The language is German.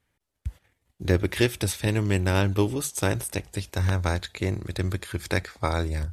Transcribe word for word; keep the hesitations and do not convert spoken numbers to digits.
Der Begriff des phänomenalen Bewusstseins deckt sich daher weitgehend mit dem Begriff der Qualia.